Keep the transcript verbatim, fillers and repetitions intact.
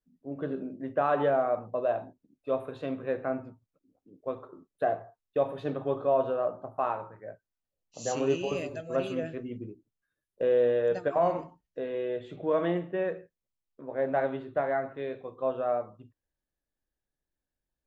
comunque l'Italia, vabbè, ti offre sempre tanti, cioè ti offre sempre qualcosa da, da fare, perché abbiamo sì, dei posti che sono incredibili. Eh, però eh, sicuramente vorrei andare a visitare anche qualcosa di